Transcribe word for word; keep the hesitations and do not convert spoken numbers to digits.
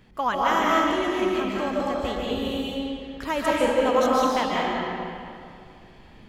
ก่อนหน้านั้นก็ยังเห็นทำตัวปกติดีใครจะไปรู้แล้วว่าเขาคิดแบบนั้น